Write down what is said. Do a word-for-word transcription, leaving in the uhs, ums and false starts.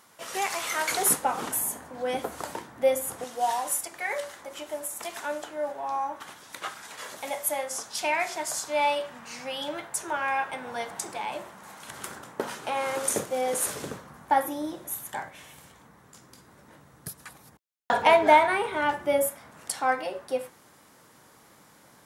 Here I have this box with this wall sticker that you can stick onto your wall. And it says, cherish yesterday, dream tomorrow, and live today. And this fuzzy scarf. And then I have this Target gift